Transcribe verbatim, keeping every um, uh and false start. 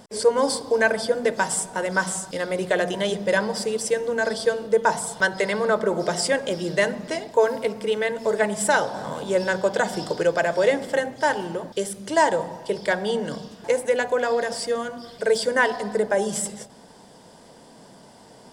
Somos una región de paz, además, en América Latina, y esperamos seguir siendo una región de paz. Mantenemos una preocupación evidente con el crimen organizado, ¿no? y el narcotráfico, pero para poder enfrentarlo es claro que el camino es de la colaboración regional entre países.